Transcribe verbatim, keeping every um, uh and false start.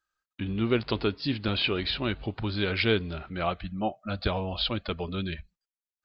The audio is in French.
Une nouvelle tentative d'insurrection est proposée à Gênes, mais rapidement l'intervention est abandonnée.